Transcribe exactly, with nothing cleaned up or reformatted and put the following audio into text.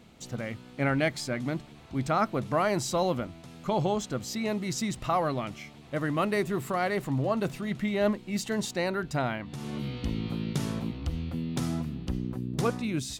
today. In our next segment, we talk with Brian Sullivan, co-host of C N B C's Power Lunch, every Monday through Friday from one to three p.m. Eastern Standard Time. What do you see